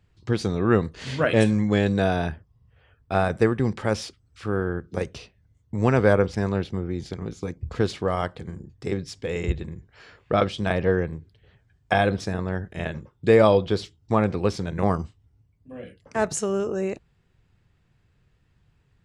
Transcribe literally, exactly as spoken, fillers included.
person in the room. Right. And when uh, uh, they were doing press for like one of Adam Sandler's movies, and it was like Chris Rock and David Spade and Rob Schneider and Adam Sandler, and they all just wanted to listen to Norm. Right. Absolutely.